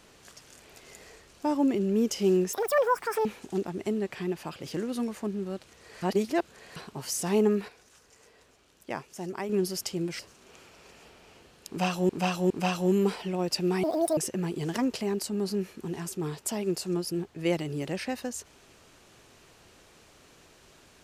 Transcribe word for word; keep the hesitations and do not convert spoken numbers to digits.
Warum in Meetings Emotionen hochkochen und am Ende keine fachliche Lösung gefunden wird, liegt auf seinem, ja, seinem eigenen System. Warum, warum, warum Leute meinen, immer ihren Rang klären zu müssen und erstmal zeigen zu müssen, wer denn hier der Chef ist.